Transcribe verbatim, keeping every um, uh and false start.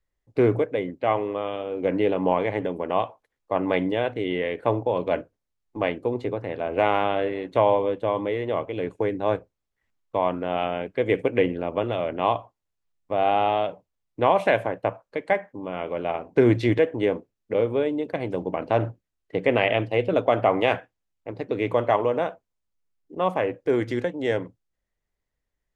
Tôi quyết định trong ờ, gần như là mọi cái hành động của nó. Còn mình nhá thì không có ở gần, mình cũng chỉ có thể là ra cho cho mấy đứa nhỏ cái lời khuyên thôi. Còn ờ, cái việc quyết định là vẫn là ở nó. Và nó sẽ phải tập cái cách mà gọi là tự chịu trách nhiệm đối với những cái hành động của bản thân. Thì cái này em thấy rất là quan trọng nha, em thấy cực kỳ quan trọng luôn á. Nó phải tự chịu trách nhiệm.